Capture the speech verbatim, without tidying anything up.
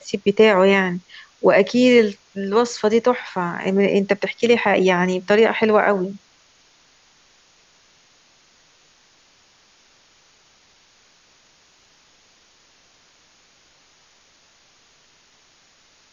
الريسيب بتاعه يعني. واكيد ال- الوصفة دي تحفة، انت بتحكي لي ح- يعني بطريقة حلوة قوي.